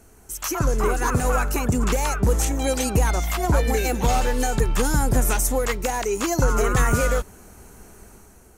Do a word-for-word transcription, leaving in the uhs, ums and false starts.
Killing it. But I know I can't do that, but you really gotta feel it. I went and bought another gun, cause I swear to God it healing it. And I hit her